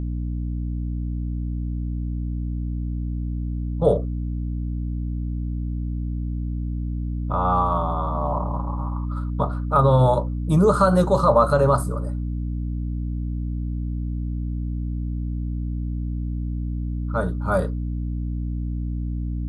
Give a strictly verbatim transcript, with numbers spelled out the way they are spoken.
ほう。ああ。ま、あの、犬派、猫派分かれますよね。はい、はい。